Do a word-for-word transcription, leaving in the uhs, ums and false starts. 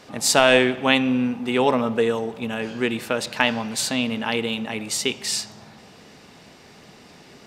And so when the automobile, you know, really first came on the scene in eighteen eighty-six,